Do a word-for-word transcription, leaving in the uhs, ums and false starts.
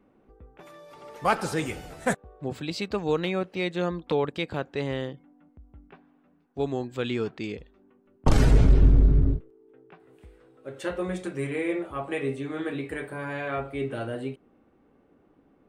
बात तो सही है। मुफलिसी तो वो नहीं होती है जो हम तोड़ के खाते हैं, वो मूंगफली होती है। अच्छा तो मिस्टर धीरेन, आपने रिज्यूमे में लिख रखा है आपके दादाजी